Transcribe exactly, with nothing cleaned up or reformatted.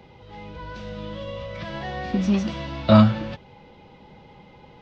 Mhm. Ah.